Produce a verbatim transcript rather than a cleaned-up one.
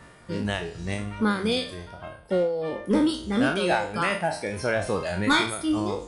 ないよね。まあね、こう波波っていうかね、確かにそりゃそうだよね。毎月ね